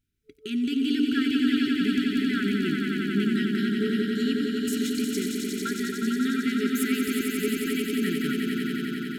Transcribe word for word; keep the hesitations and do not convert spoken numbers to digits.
എന്തെങ്കിലും കാര്യങ്ങളിൽ വിദഗ്ധനാണെങ്കിൽ നിങ്ങൾക്ക് ഒരു ഇ ബുക്ക് സൃഷ്ടിച്ച് അത് നിങ്ങളുടെ വെബ്സൈറ്റിൽ വിൽപ്പനയ്ക്ക് നൽകാം.